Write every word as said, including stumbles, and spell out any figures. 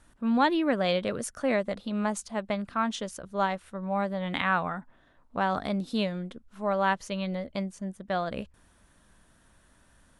From what he related, it was clear that he must have been conscious of life for more than an hour, while inhumed, before lapsing into insensibility.